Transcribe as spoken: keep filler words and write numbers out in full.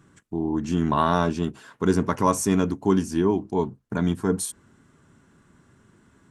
tipo, de imagem. Por exemplo, aquela cena do Coliseu, pô, pra mim foi absurdo.